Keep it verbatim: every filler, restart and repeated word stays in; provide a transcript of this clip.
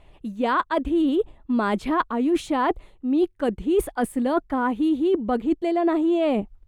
याआधी माझ्या आयुष्यात मी कधीच असलं काहीही बघितलेलं नाहीये.